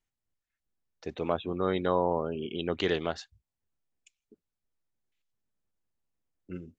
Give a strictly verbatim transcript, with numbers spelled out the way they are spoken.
Te tomas uno y no, y, y no quieres más. Mm.